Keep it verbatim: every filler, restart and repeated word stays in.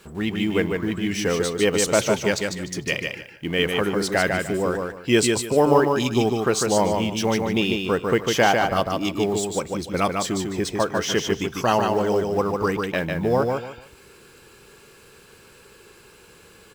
review and preview shows. We have a special guest for you today. You may have heard of this guy before. He is former Eagle Chris Long. He joined me for a quick chat about the Eagles, what he's been up to, his partnership with the Crown Royal, Water Break, and more.